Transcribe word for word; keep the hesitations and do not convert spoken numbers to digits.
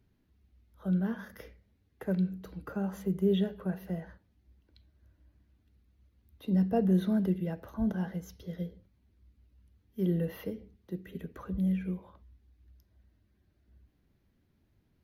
Remarque comme ton corps sait déjà quoi faire. Tu n'as pas besoin de lui apprendre à respirer. Il le fait depuis le premier jour.